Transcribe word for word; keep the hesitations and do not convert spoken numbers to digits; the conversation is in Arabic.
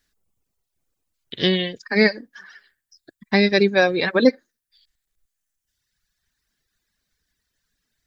امم حاجة حاجة غريبة أوي، أنا بقولك.